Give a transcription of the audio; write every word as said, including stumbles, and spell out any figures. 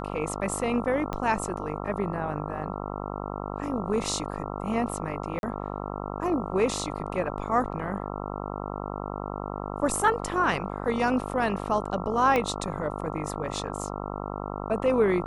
case by saying very placidly every now and then, "I wish you could dance, my dear. I wish you could get a partner." For some time, her young friend felt obliged to her for these wishes, but they were